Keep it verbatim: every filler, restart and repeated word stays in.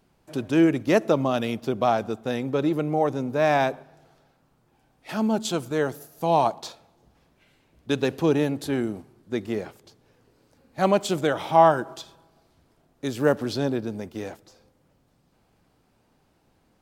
to do to get the money to buy the thing, but even more than that, how much of their thought did they put into the gift? How much of their heart is represented in the gift?